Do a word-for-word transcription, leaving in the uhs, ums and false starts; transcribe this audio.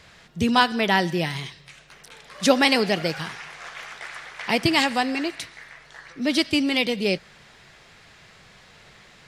दिमाग में डाल दिया है, जो मैंने उधर देखा। I think I have one minute, मुझे तीन मिनट दिए।